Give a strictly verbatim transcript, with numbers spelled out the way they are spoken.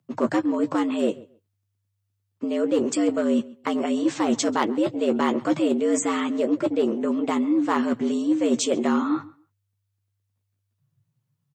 của các mối quan hệ. Nếu định chơi bời, anh ấy phải cho bạn biết để bạn có thể đưa ra những quyết định đúng đắn và hợp lý về chuyện đó.